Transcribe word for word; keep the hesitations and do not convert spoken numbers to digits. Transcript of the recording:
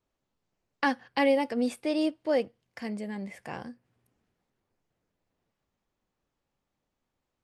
あ、あれなんかミステリーっぽい感じなんですか？